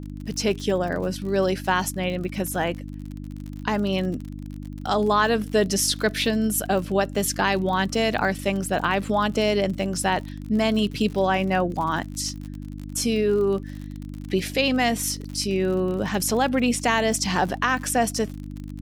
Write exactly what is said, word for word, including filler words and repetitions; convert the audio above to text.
particular was really fascinating because, like, I mean, a lot of the descriptions of what this guy wanted are things that I've wanted and things that many people I know want. To be famous, to have celebrity status, to have access to